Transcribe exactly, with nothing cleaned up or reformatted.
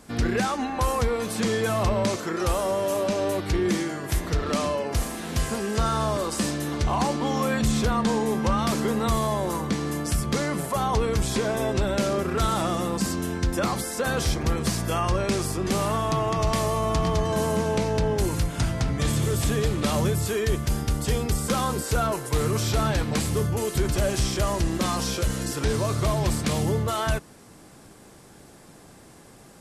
прямують його кроки в кров, нас обличчям у багно збивали вже не раз, та все ж ми встали знов. Міскосі на лиці, тінь сонця, вирушаємо здобути те, що наше, зрива голосно лунає.